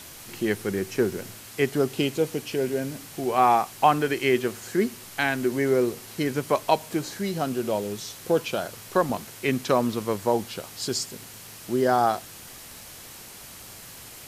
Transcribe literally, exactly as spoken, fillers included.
care for their children. It will cater for children who are under the age of three, and we will cater for up to three hundred dollars per child per month in terms of a voucher system. We are